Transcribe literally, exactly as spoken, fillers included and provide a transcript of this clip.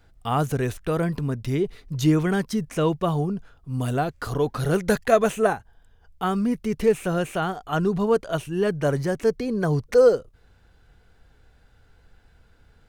आज रेस्टॉरंटमध्ये जेवणाची चव पाहून मला खरोखरच धक्का बसला. आम्ही तिथे सहसा अनुभवत असलेल्या दर्जाचं ते नव्हतं.